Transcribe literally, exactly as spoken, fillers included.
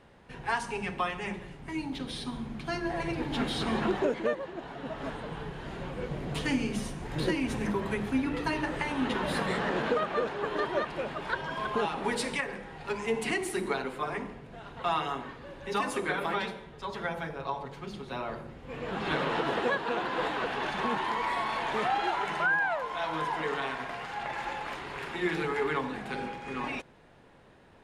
asking him by name, Angel song, play the Angel song. Please, please, Nickel Quick, will you play the Angel song? Uh, which again, intensely gratifying. Um, it's, intensely also gratifying. gratifying. It's also gratifying that Oliver Twist was at our show. That was pretty rad. Usually we, we don't like to, we don't.